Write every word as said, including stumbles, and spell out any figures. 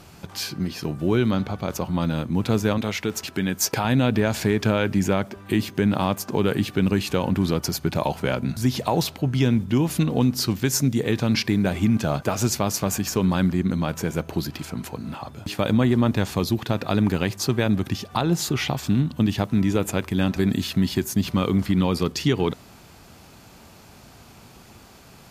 Hat mich sowohl mein Papa als auch meine Mutter sehr unterstützt. Ich bin jetzt keiner der Väter, die sagt, ich bin Arzt oder ich bin Richter und du sollst es bitte auch werden. Sich ausprobieren dürfen und zu wissen, die Eltern stehen dahinter, das ist was, was ich so in meinem Leben immer als sehr, sehr positiv empfunden habe. Ich war immer jemand, der versucht hat, allem gerecht zu werden, wirklich alles zu schaffen. Und ich habe in dieser Zeit gelernt, wenn ich mich jetzt nicht mal irgendwie neu sortiere oder